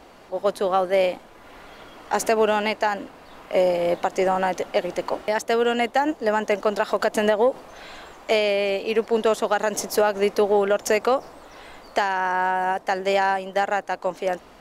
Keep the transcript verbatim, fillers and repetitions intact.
Gogotsu gaude asteburu honetan e, partida ona egiteko. Asteburu honetan Levanten kontra jokatzen dugu, e, hiru puntu oso garrantzitsuak ditugu lortzeko, eta taldea indarra eta konfiantza